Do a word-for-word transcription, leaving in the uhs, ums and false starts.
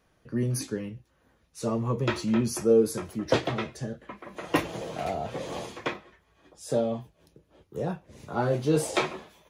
green screen. So I'm hoping to use those in future content. Uh, so, yeah, I just